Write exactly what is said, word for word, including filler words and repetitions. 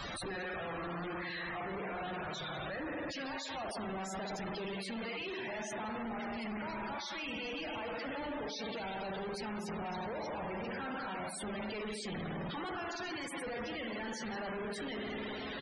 Սուներավորումների ավելի արդեն աշխատել, չհաշված մնաստարց ընկերությունների Հայաստանում արդեն կա կաշվի իրերի այդքան կոշիկի արտադրությամբ զբաղվող ավելի քան քառասուն ընկերություն։ Համակարգչային այս ծրագիրը նրանց հնարավորություն է